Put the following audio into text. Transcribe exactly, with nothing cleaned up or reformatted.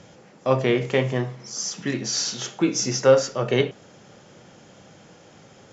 Okay can can split Squid Sisters okay